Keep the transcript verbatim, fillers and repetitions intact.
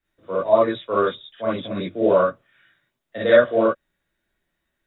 for August first, twenty twenty-four, and therefore